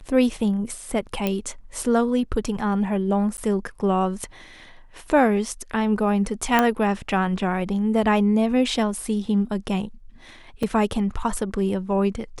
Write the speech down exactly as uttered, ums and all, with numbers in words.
Three things, said Kate, slowly putting on her long silk gloves. First, I'm going to telegraph John Jardine that I never shall see him again, if I can possibly avoid it.